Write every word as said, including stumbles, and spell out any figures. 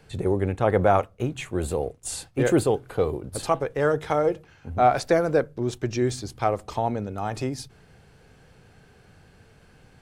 Today we're going to talk about H results, H yeah. result codes. A type of error code, mm-hmm. uh, a standard that was produced as part of C O M in the nineties.